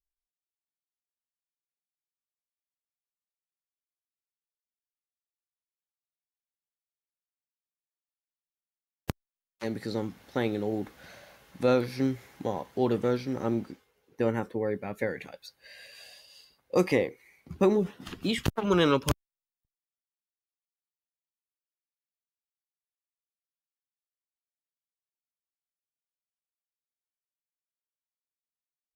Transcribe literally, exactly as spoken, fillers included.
And because I'm playing an old version, well, older version, I'm don't have to worry about fairy types. Okay, each Pokemon in a Pokemon.